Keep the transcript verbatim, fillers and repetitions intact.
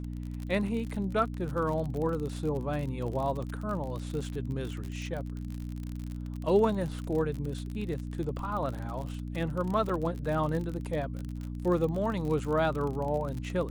and he conducted her on board of the Sylvania while the colonel assisted Missus Shepherd. Owen escorted Miss Edith to the pilot house, and her mother went down into the cabin, for the morning was rather raw and chilly.